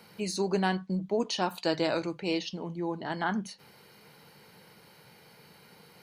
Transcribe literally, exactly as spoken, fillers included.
die sogenannten Botschafter der Europäischen Union ernannt.